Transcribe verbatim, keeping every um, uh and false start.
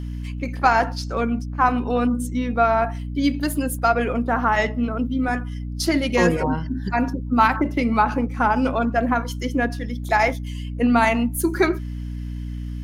gequatscht und haben uns über die Business Bubble unterhalten und wie man chilliges oh ja. und interessantes Marketing machen kann. Und dann habe ich dich natürlich gleich in meinen zukünftigen